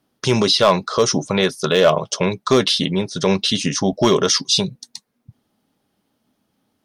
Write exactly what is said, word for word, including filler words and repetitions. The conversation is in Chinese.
并不像可数分列子那样从个体名词中提取出固有的属性。